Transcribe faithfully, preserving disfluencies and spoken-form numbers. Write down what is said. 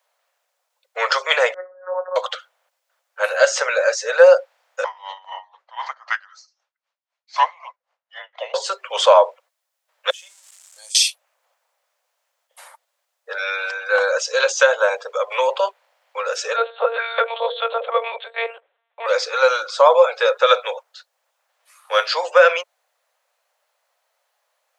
ونشوف مين هيجيب اكتر. هنقسم الاسئله متوسط وصعب. ماشي ماشي. الاسئله السهله هتبقى بنقطه، والاسئله المتوسطه هتبقى بنقطتين، والاسئله الصعبه هتبقى بثلاث نقط. وهنشوف بقى مين